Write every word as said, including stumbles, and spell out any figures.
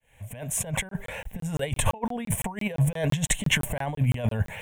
Event Center. This is a totally free event just to get your family together